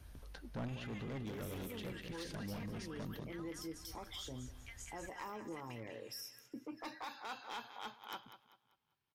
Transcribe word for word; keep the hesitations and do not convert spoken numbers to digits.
One should regularly check if someone responded. In the detection of outliers.